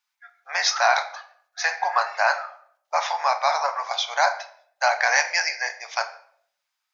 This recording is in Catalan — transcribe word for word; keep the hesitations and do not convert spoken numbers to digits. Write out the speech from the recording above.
Més tard, sent comandant, va formar part del professorat de l'Acadèmia d'Infanteria.